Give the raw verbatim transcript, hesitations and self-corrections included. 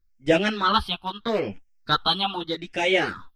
Jangan malas ya kontol, katanya mau jadi kaya.